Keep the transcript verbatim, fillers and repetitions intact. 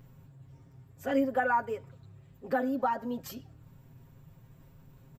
शरीर गला देत, गरीब आदमी छी।